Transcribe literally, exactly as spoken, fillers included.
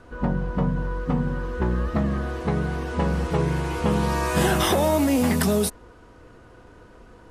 Hold me close.